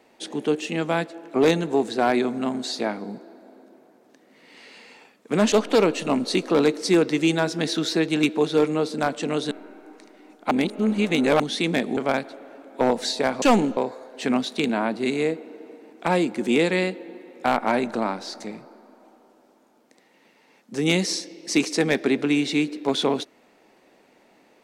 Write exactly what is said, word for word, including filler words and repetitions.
skutočňovať len vo vzájomnom vzťahu. V našom tohtoročnom cykle Lectio Divina sme sústredili pozornosť na činnosť a musíme uvažovať o vzťahu činnosti nádeje aj k viere a aj k láske. Dnes si chceme priblížiť posolstvo